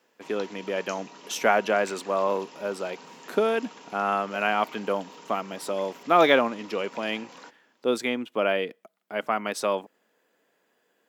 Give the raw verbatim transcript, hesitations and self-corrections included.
I feel like maybe I don't strategize as well as I could, um, and I often don't find myself, not like I don't enjoy playing those games, but I, I find myself